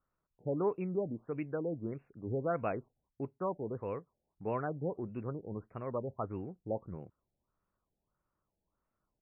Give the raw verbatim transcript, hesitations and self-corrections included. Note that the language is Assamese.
খেলো ইণ্ডিয়া বিশ্ববিদ্যালয় গেমছ দুহেজাৰ বাইছ উত্তৰ প্ৰদেশৰ বৰ্ণাঢ্য উদ্বোধনী অনুষ্ঠানৰ বাবে সাজু লক্ষ্ণৌ।